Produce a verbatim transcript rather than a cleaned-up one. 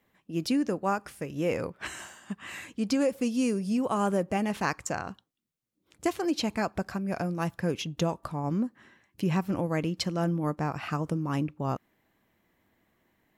You do the work for you. You do it for you. You are the benefactor. Definitely check out become your own life coach dot com if you haven't already to learn more about how the mind works.